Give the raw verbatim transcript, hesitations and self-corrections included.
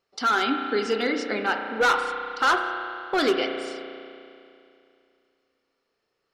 Time prisoners are not rough, tough hooligans.